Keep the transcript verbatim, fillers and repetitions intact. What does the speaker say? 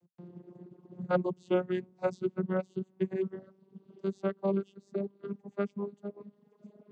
I'm observing passive-aggressive behavior. The psychologist said in a professional interview.